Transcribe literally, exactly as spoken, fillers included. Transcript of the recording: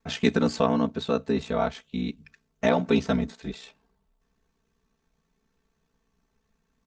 Acho que transforma numa pessoa triste. Eu acho que é um pensamento triste.